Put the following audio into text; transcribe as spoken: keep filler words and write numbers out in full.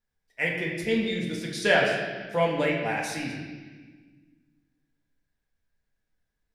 and continues the success from late last season.